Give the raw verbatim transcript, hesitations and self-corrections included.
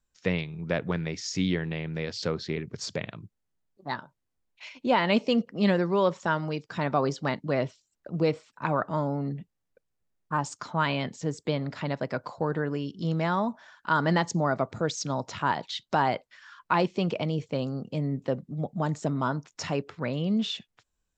thing that when they see your name, they associate it with spam. Yeah. Yeah. And I think, you know, the rule of thumb we've kind of always went with, with our own past clients has been kind of like a quarterly email. Um, and that's more of a personal touch, but I think anything in the once a month type range